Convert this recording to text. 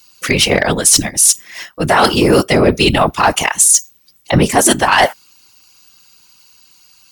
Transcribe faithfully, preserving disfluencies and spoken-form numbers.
Appreciate our listeners. Without you, there would be no podcast. And because of that,